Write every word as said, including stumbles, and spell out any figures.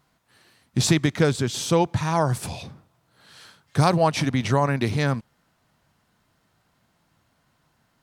You see, because it's so powerful. God wants you to be drawn into Him.